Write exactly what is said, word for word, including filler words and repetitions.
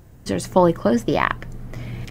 Users fully close the app.